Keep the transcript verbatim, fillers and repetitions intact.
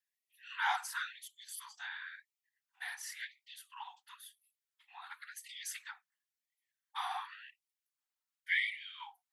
alzan los costos de, de ciertos productos, como de la canasta básica. Am, pero